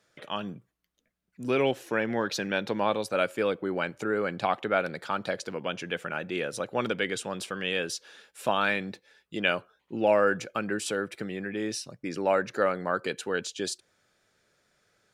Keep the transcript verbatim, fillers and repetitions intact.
on little frameworks and mental models that I feel like we went through and talked about in the context of a bunch of different ideas. Like one of the biggest ones for me is find, you know, large underserved communities, like these large growing markets where it's just